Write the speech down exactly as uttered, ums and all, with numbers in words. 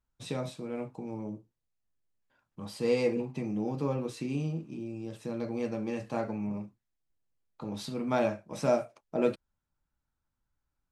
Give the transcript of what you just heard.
Se aseguraron como, no sé, veinte minutos o algo así, y al final la comida también estaba como, como súper mala. O sea, a lo